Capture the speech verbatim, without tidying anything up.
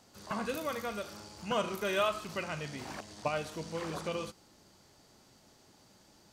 हाँ दे दो पानी का अंदर। मर गया स्टूपिड हनी बी। भाई इसको पुश करो।